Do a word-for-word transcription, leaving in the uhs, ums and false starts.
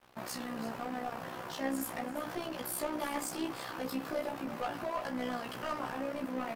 Like, oh my god, she has this enema thing, it's so nasty, like you put it up your butthole and then I'm like, oh, I don't even want to